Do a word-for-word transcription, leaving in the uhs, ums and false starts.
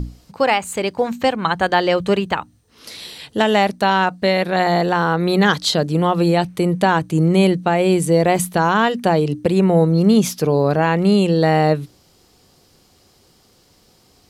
ancora essere confermata dalle autorità. L'allerta per la minaccia di nuovi attentati nel paese resta alta. Il primo ministro Ranil